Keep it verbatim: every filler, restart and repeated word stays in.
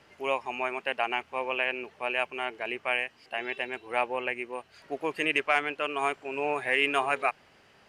কুকুৰক সময়মতে দানা খুৱাব লাগে, নোখোৱালে আপোনাৰ গালি পাৰে, টাইমে টাইমে ঘূৰাব লাগিব। কুকুৰখিনি ডিপাৰ্টমেণ্টত নহয় কোনো হেৰি নহয় বা